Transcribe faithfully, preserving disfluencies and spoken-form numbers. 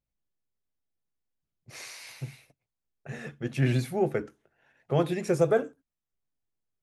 Mais tu es juste fou en fait. Comment tu dis que ça s'appelle?